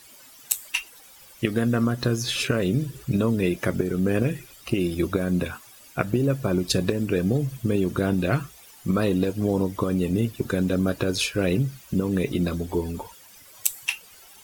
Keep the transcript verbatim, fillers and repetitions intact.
Uganda Martyrs Shrine nonge i kabedo mene ki Uganda. Abila pa lucaden remo me Uganda ma ileb mono gonye ni Uganda Martyrs Shrine nonge i Namugongo.